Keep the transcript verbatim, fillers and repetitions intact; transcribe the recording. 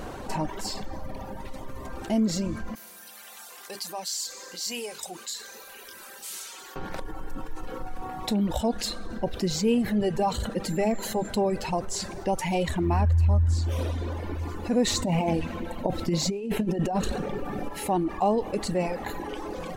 had en zien. Het was zeer goed. Toen God op de zevende dag het werk voltooid had dat hij gemaakt had, rustte hij op de zevende dag van al het werk